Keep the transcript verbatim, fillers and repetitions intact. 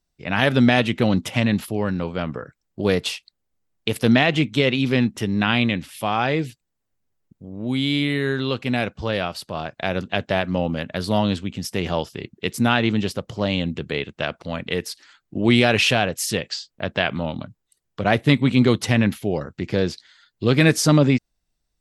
And I have the Magic going ten and four in November, which if the Magic get even to nine and five, we're looking at a playoff spot at a, at that moment, as long as we can stay healthy. It's not even just a play-in debate at that point. It's we got a shot at six at that moment. But I think we can go ten and four, because looking at some of these